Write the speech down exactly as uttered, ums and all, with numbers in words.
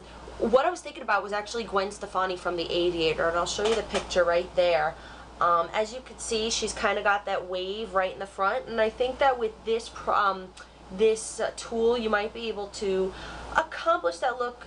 What I was thinking about was actually Gwen Stefani from The Aviator, and I'll show you the picture right there. Um, as you can see, she's kind of got that wave right in the front, and I think that with this um, this uh, tool, you might be able to accomplish that look